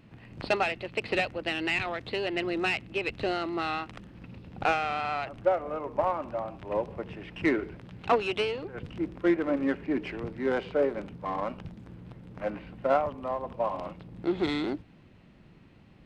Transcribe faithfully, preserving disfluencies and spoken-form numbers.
somebody to fix it up within an hour or two, and then we might give it to them. Uh, uh, I've got a little bond envelope, which is cute. Oh, you do? It says, keep freedom in your future with U S Savings Bond, and it's a thousand dollar bond. Mm-hmm.